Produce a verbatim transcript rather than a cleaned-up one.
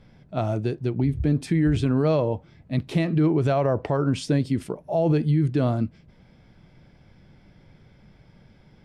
uh, that, that we've been two years in a row and can't do it without our partners. Thank you for all that you've done